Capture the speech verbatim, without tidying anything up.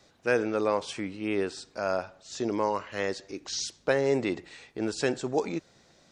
that in the last few years, uh, cinema has expanded in the sense of what you